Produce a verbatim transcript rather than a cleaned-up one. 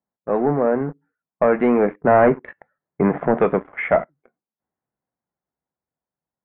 A woman holding a knife in front of a shark.